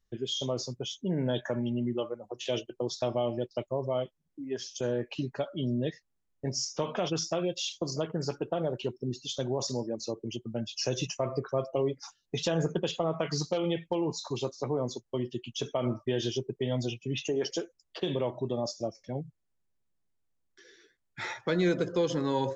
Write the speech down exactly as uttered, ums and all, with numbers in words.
wyższym, ale są też inne kamienie milowe, no chociażby ta ustawa wiatrakowa i jeszcze kilka innych. Więc to każe stawiać pod znakiem zapytania takie optymistyczne głosy mówiące o tym, że to będzie trzeci, czwarty kwartał. I chciałem zapytać pana tak zupełnie po ludzku, że abstrahując od polityki, czy pan wierzy, że te pieniądze rzeczywiście jeszcze w tym roku do nas trafią? Panie redaktorze, no